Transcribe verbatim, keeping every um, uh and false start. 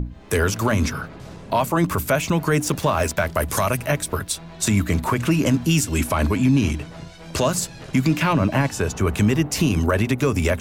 There's Grainger, offering professional-grade supplies backed by product experts so you can quickly and easily find what you need. Plus, you can count on access to a committed team ready to go the extra